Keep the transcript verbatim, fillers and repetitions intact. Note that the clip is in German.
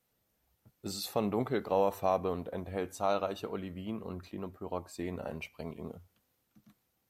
Es ist von dunkelgrauer Farbe und enthält zahlreiche Olivin- und Clinopyroxen-Einsprenglinge.